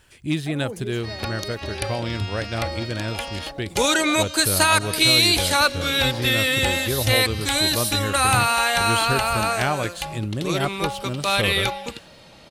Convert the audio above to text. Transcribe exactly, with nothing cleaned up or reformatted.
Easy enough to do. Matter of fact, they're calling in right now, even as we speak. But uh, I will tell you that uh, easy enough to do. Get a hold of us. We'd love to hear from you. I just heard from Alex in Minneapolis, Minnesota.